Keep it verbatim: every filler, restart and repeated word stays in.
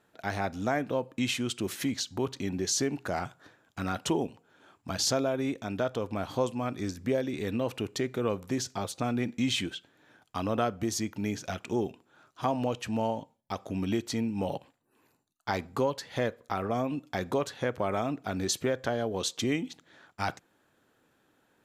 I had lined up issues to fix both in the same car and at home. My salary and that of my husband is barely enough to take care of these outstanding issues and other basic needs at home. How much more accumulating more? I got help around, I got help around and a spare tire was changed. At